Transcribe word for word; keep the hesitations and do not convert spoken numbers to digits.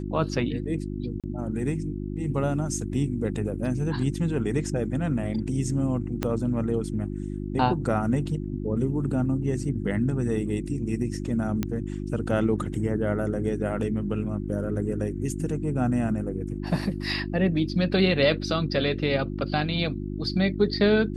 बहुत सही है। लिरिक्स हाँ लिरिक्स भी बड़ा ना सटीक बैठे जाते हैं, जैसे बीच में जो लिरिक्स आए थे ना नाइन्टीज में और टू थाउजेंड वाले उसमें, देखो हाँ गाने की, बॉलीवुड गानों की ऐसी बैंड बजाई गई थी लिरिक्स के नाम पे। सरकार लो खटिया जाड़ा लगे, जाड़े में बलमा प्यारा लगे, लाइक इस तरह के गाने आने लगे थे। अरे बीच में तो ये रैप सॉन्ग चले थे, अब पता नहीं अब उसमें कुछ